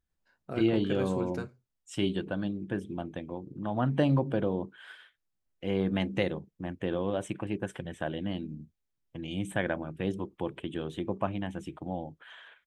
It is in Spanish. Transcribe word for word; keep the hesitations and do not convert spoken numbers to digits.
A ver Sí, con y qué yo, resulta. sí, yo también pues mantengo, no mantengo, pero eh, me entero, me entero así cositas que me salen en, en Instagram o en Facebook, porque yo sigo páginas así como